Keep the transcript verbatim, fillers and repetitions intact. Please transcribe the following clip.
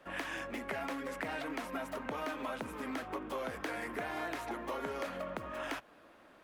Никому не скажем, но с нас с тобой можно снимать побои. Доиграли с любовью.